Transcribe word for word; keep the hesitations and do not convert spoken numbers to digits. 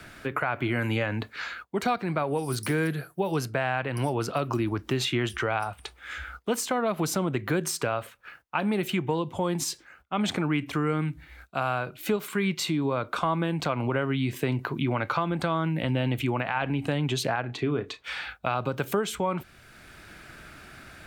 A bit crappy here in the end. We're talking about what was good, what was bad, and what was ugly with this year's draft. Let's start off with some of the good stuff. I made a few bullet points. I'm just going to read through them. Uh, feel free to uh, comment on whatever you think you want to comment on, and then if you want to add anything, just add it to it. Uh, but the first one,